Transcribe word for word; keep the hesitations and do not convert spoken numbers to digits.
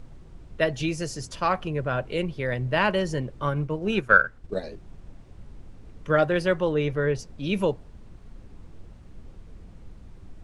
that Jesus is talking about in here, and that is an unbeliever. Right. Brothers are believers, evil